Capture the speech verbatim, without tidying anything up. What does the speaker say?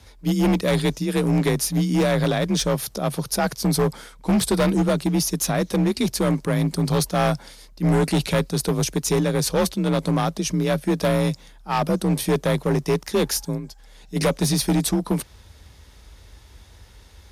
wie ihr mit euren Tieren umgeht, wie ihr eure Leidenschaft einfach zeigt und so, kommst du dann über eine gewisse Zeit dann wirklich zu einem Brand und hast da die Möglichkeit, dass du was Spezielleres hast und dann automatisch mehr für deine Arbeit und für deine Qualität kriegst. Und ich glaube, das ist für die Zukunft